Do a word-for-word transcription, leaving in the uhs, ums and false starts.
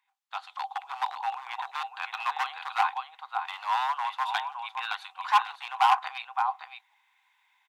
Giả sử cậu có một cái mẫu có một cái template để nó có những thuật giải, có những thuật giải thì nó nó so sánh thì bây giờ giả sử nó khác được gì nó báo, tại vì nó báo tại vì